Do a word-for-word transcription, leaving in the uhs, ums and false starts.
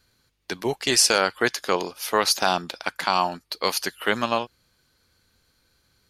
The book is a critical, first-hand account of the criminal